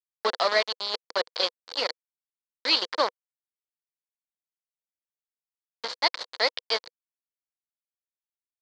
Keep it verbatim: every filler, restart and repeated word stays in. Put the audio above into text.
would already be put in here. Really cool. This next trick is